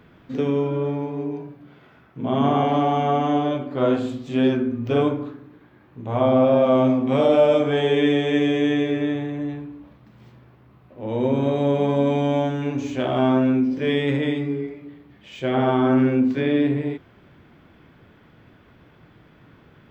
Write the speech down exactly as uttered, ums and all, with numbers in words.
मा कश्चित् दुःख भाग् भवेत्। ओम शांति शांति।